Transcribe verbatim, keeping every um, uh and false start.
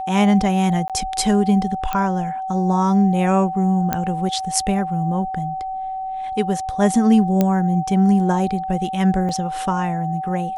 Anne and Diana tiptoed into the parlor, a long, narrow room out of which the spare room opened. It was pleasantly warm and dimly lighted by the embers of a fire in the grate.